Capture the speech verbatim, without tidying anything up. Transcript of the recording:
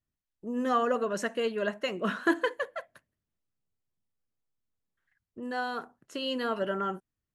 No, lo que pasa es que yo las tengo. No, sí, no, pero no.